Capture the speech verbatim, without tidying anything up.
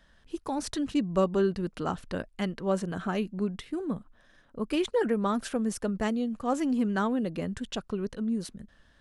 He constantly bubbled with laughter and was in a high good humor, occasional remarks from his companion causing him now and again to chuckle with amusement.